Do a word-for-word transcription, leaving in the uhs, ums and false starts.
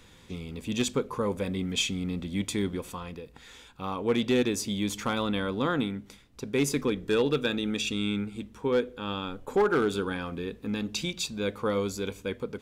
If you just put Crow vending machine into YouTube, you'll find it. Uh, what he did is he used trial and error learning to basically build a vending machine. He'd put uh, quarters around it and then teach the crows that if they put the